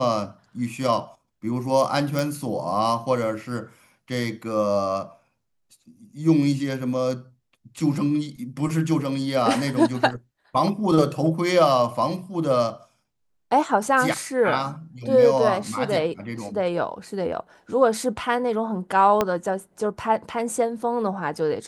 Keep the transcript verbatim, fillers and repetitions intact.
呃，你需要，比如说安全锁啊，或者是这个用一些什么救生衣，不是救生衣啊，那种就是防护的头盔啊，防护的哎，好像甲是，啊，有没有啊？对对对，是马甲得这种？是得有，是得有。如果是攀那种很高的，叫就是攀攀先锋的话，就得